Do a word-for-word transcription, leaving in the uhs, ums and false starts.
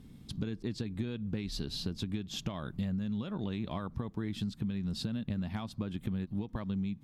But it, it's a good basis. It's a good start. And then literally our Appropriations Committee in the Senate and the House Budget Committee will probably meet